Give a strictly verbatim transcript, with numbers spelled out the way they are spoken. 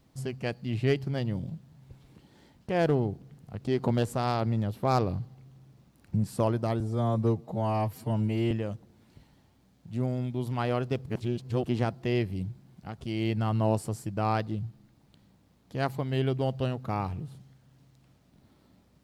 Não ser quieto de jeito nenhum. Quero aqui começar minhas falas me solidarizando com a família de um dos maiores deputados que já teve aqui na nossa cidade, que é a família do Antônio Carlos.